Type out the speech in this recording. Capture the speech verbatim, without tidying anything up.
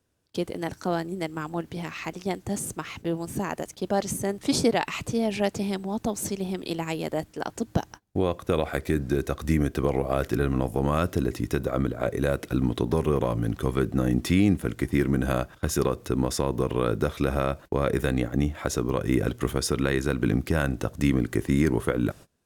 أكد أن القوانين المعمول بها حاليا تسمح بمساعدة كبار السن في شراء احتياجاتهم وتوصيلهم إلى عيادات الأطباء. واقترح كد تقديم التبرعات إلى المنظمات التي تدعم العائلات المتضررة من كوفيد تسعة عشر، فالكثير منها خسرت مصادر دخلها، وإذا يعني حسب رأي البروفيسور لا يزال بالإمكان تقديم الكثير وفعل